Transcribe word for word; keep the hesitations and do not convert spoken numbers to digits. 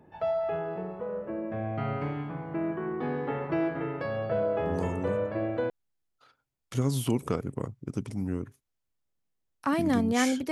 Allah Allah. Biraz zor galiba ya da bilmiyorum. Aynen yani bir İlginç.